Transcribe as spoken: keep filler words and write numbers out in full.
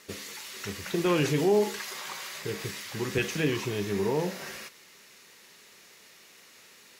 이렇게 흔들어 주시고 이렇게 물을 배출해 주시는 식으로